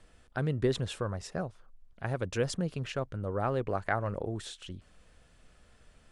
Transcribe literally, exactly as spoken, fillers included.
I'm in business for myself. I have a dressmaking shop in the Raleigh block out on O Street.